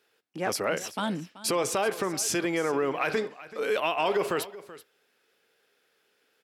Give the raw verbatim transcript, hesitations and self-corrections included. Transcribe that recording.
Yeah, that's right. It's fun. So aside from sitting in a room, I think I'll go first.